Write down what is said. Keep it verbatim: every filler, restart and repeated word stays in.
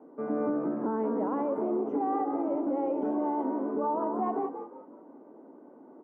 Kind eyes in trepidation, whatever.